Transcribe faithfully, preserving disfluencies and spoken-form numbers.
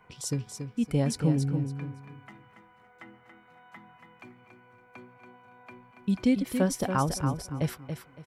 i deres kommune. I dette første afsnit af